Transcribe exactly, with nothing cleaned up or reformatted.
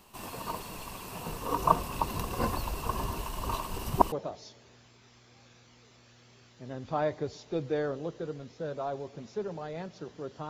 with us. And Antiochus stood there and looked at him and said, I will consider my answer for a time.